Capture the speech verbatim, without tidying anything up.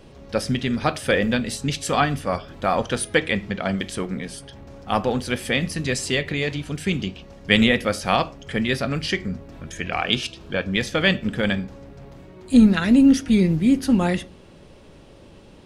Das mit dem H U D verändern ist nicht so einfach, da auch das Backend mit einbezogen ist. Aber unsere Fans sind ja sehr kreativ und findig. Wenn ihr etwas habt, könnt ihr es an uns schicken und vielleicht werden wir es verwenden können. In einigen Spielen, wie zum Beispiel